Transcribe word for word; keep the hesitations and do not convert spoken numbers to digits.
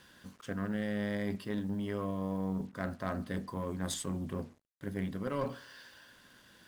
Cioè non è che è il mio cantante, ecco, in assoluto preferito, però